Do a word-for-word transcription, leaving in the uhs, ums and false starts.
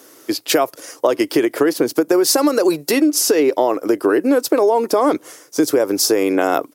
He's chuffed like a kid at Christmas. But there was someone that we didn't see on the grid, and it's been a long time since we haven't seen uh,